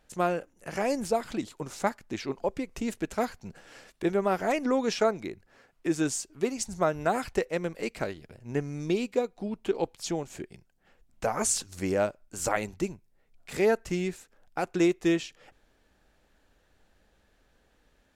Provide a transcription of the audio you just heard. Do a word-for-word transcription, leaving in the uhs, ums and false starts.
mal rein sachlich und faktisch und objektiv betrachten, wenn wir mal rein logisch rangehen, ist es wenigstens mal nach der M M A-Karriere eine mega gute Option für ihn. Das wäre sein Ding. Kreativ, athletisch,